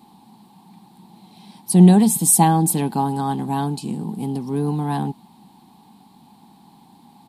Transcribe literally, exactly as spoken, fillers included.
So notice the sounds that are going on around you, in the room around you.